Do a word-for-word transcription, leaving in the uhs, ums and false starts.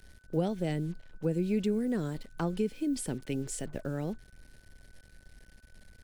"Well then, whether you do or not, I'll give him something," said the Earl.